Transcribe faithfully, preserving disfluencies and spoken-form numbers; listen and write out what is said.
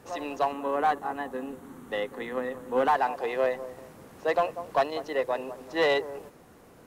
心中无力，安尼阵袂开花，无力人开花。所以讲，关于即个关，即个